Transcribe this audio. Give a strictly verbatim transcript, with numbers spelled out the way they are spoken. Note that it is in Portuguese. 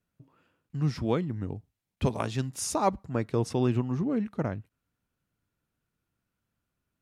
no joelho, meu. Toda a gente sabe como é que ele se aleijou no joelho, caralho.